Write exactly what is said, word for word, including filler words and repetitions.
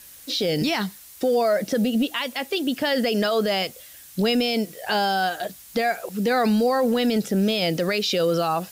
Yeah. For to be, be I, I think because they know that women, uh, there there are more women to men. The ratio is off.